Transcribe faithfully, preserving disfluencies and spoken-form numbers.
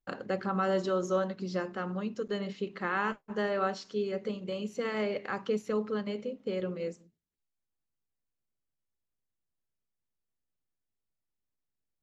da camada de ozônio que já está muito danificada, eu acho que a tendência é aquecer o planeta inteiro mesmo.